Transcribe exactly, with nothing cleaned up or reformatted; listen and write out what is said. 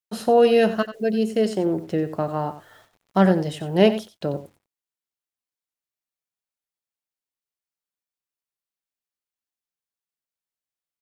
そういうハングリー精神っていうかがあるんでしょうね、きっと。